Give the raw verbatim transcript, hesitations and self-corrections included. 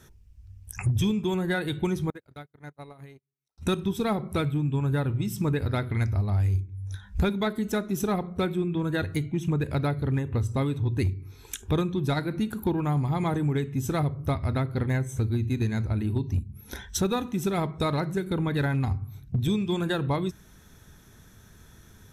जून दोन हजार एकोणीस मध्ये अदा करण्यात आला आहे, तर दुसरा हप्ता जून दोन हजार वीस मध्ये अदा करण्यात आला आहे। थकबाकीचा तिसरा हप्ता जून दोन हजार एकवीस मध्ये अदा करणे प्रस्तावित होते, परंतु जागतिक कोरोना महामारीमुळे तिसरा हप्ता अदा करण्यास स्थगिती देण्यात आली होती। सदर तिसरा हप्ता राज्य कर्मचाऱ्यांना जून दोन हजार बावीस